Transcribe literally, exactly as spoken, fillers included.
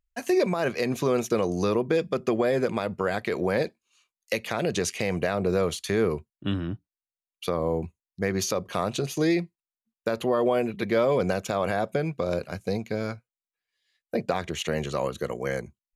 I think it might have influenced it a little bit, but the way that my bracket went, it kind of just came down to those two. Mm-hmm. So maybe subconsciously, that's where I wanted it to go, and that's how it happened. But I think, uh, I think Doctor Strange is always going to win.